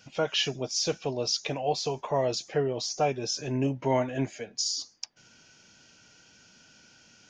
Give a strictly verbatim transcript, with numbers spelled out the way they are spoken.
Infection with syphilis can also cause periostitis in newborn infants.